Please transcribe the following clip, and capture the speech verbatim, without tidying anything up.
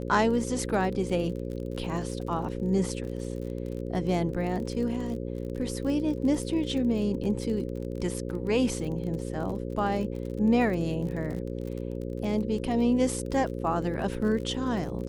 I was described as a cast-off mistress of Van Brandt who had persuaded Mister Germain into disgracing himself by marrying her and becoming the stepfather of her child.